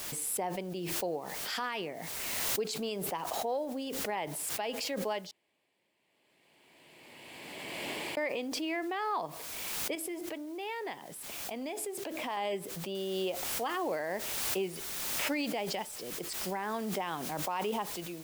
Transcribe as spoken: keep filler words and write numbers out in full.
seventy-four, higher, which means that whole wheat bread spikes your blood sugar into your mouth. This is bananas. And this is because the flour is pre-digested. It's ground down. Our body has to do